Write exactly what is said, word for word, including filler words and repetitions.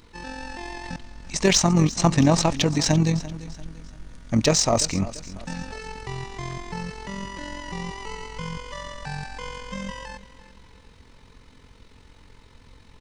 Is there some, something else after this ending? I'm just asking.